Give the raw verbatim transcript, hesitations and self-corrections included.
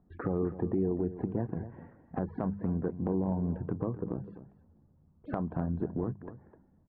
strove to deal with together as something that belonged to both of us. Sometimes it worked,